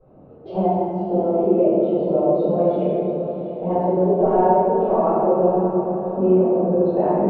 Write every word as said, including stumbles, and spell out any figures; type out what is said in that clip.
test for pH as well as moisture. It has a little dial at the top. We're going to, me and the one who goes back and